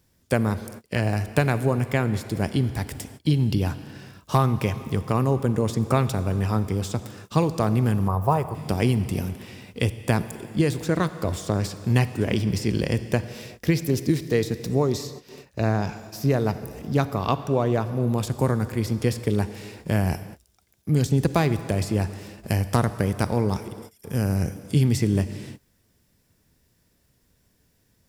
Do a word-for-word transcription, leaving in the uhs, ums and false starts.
tämä ää, tänä vuonna käynnistyvä Impact India-hanke, joka on Open Doorsin kansainvälinen hanke, jossa halutaan nimenomaan vaikuttaa Intiaan, että Jeesuksen rakkaus saisi näkyä ihmisille, että kristilliset yhteisöt vois ää, siellä jakaa apua ja muun muassa koronakriisin keskellä ää, myös niitä päivittäisiä ää, tarpeita olla ää, ihmisille